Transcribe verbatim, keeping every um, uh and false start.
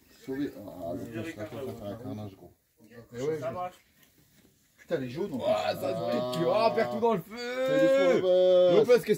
Sauver. Ah, le plus, ça peut faire un carnage, gros. Et ouais, ça marche. Putain, les jaunes. Oh, ça se pète. Ah, perd tout dans le feu. Donc, parce que